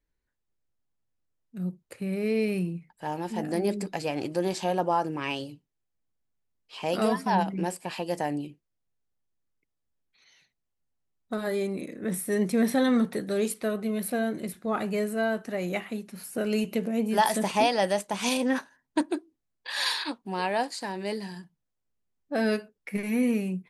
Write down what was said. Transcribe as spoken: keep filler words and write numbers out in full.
اوكي. فاهمة؟ لا فالدنيا أنا- بتبقى يعني الدنيا شايلة بعض معايا، حاجة اه فهمك. ماسكة حاجة تانية. اه يعني بس انتي مثلا ما تقدريش تاخدي مثلا اسبوع اجازة تريحي تفصلي تبعدي لا تسافري؟ استحالة، ده استحالة. معرفش اعملها. اوكي.